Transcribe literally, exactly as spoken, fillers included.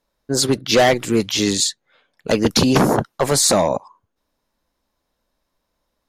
Mountains with jagged ridges like the teeth of a saw.